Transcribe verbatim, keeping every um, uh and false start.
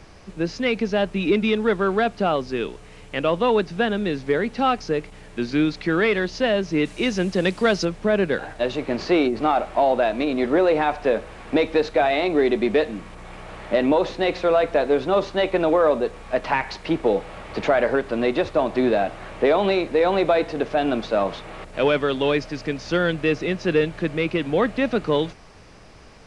The snake is at the Indian River Reptile Zoo, and although its venom is very toxic, the zoo's curator says it isn't an aggressive predator. As you can see, he's not all that mean. You'd really have to make this guy angry to be bitten. And most snakes are like that. There's no snake in the world that attacks people to try to hurt them. They just don't do that. They only, they only bite to defend themselves. However, Loist is concerned this incident could make it more difficult